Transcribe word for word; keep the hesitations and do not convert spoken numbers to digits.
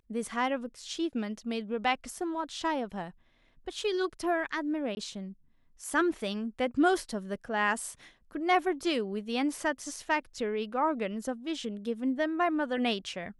This height of achievement made Rebecca somewhat shy of her, but she looked her admiration, something that most of the class could never do with the unsatisfactory organs of vision given them by Mother Nature.